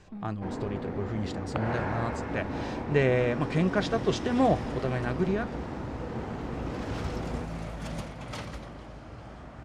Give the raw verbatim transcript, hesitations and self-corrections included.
あのストリートでこういう風にして遊んだよなっつって、で、まあ、喧嘩したとしてもお互い殴り合って